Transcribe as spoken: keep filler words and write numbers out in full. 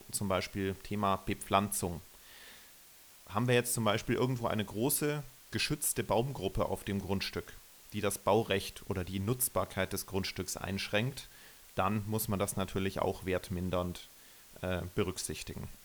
zum Beispiel Thema Bepflanzung. Haben wir jetzt zum Beispiel irgendwo eine große geschützte Baumgruppe auf dem Grundstück, die das Baurecht oder die Nutzbarkeit des Grundstücks einschränkt, dann muss man das natürlich auch wertmindernd äh, berücksichtigen.